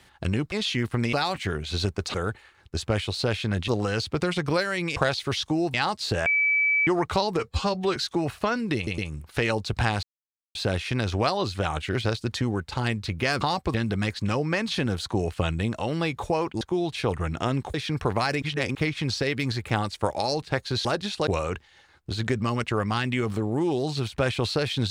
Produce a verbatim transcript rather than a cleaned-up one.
A new issue from the vouchers is at the tier, the special session of the list, but there's a glaring press for school at the outset. You'll recall that public school funding failed to pass session as well as vouchers, as the two were tied together. Top agenda makes no mention of school funding, only, quote, school children, unquote, providing education savings accounts for all Texas legislators. This is a good moment to remind you of the rules of special sessions